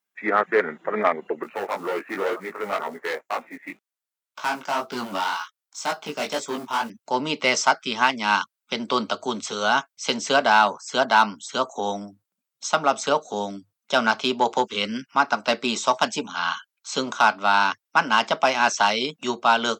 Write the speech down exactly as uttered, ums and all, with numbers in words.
สี่ห้าเส้นพนักงานก็ตกเป็นสองสามร้อยสี่ร้อยนี่พนักงานเอามีแต่สามสี่สิบข้านกล่าวเติมว่าสัตว์ที่ใกล้จะสูญพันธุ์ก็มีแต่สัตว์ที่หายากเป็นต้นตระกูลเสือเช่นเสือดาวเสือดำเสือโคร่งสำหรับเสือโคร่งเจ้าหน้าที่บ่พบเห็นมาตั้งแต่ปีสองพันสิบห้าซึ่งคาดว่ามันน่าจะไปอาศัยอยู่ป่าลึก